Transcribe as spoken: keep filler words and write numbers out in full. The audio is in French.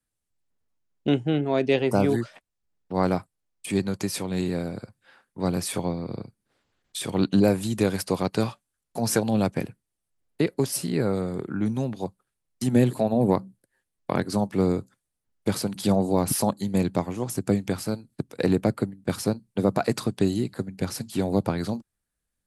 Mhm, ouais, des T'as reviews. vu? Voilà. Tu es noté sur les, euh, voilà, sur, euh, sur l'avis des restaurateurs concernant l'appel. Et aussi, euh, le nombre d'emails qu'on envoie. Par exemple, euh, personne qui envoie cent emails par jour, c'est pas une personne, elle n'est pas comme une personne, ne va pas être payée comme une personne qui envoie, par exemple,